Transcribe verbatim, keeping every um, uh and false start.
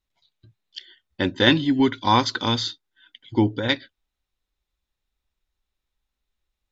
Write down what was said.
And then he would ask us to go back